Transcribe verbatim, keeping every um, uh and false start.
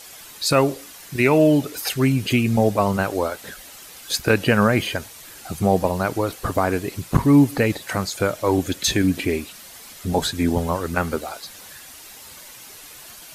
So the old three G mobile network, its third generation of mobile networks, provided improved data transfer over two G. Most of you will not remember that.